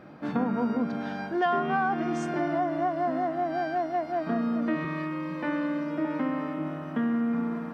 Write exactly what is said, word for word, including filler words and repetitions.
Love is there.